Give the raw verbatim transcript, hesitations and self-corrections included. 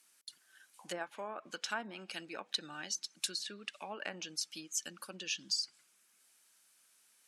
Therefore, the timing can be optimized to suit all engine speeds and conditions.